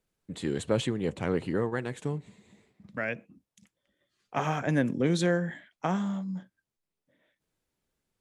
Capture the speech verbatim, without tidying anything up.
too, especially when you have Tyler Hero right next to him. Right. Uh, and then loser. Um,